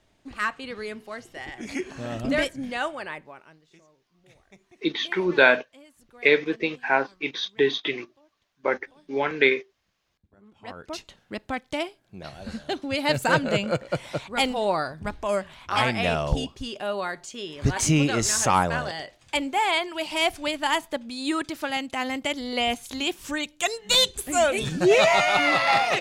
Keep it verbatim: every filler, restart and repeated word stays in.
I'm happy to reinforce that. Uh-huh. There's no one I'd want on the show more. It's true that everything has its destiny, but one day... Report. Reporte? No, I don't know. We have something. Rapport. Rapport. I know. R A P P O R T. The T is silent. And then we have with us the beautiful and talented Leslie freaking Dixon. Yeah!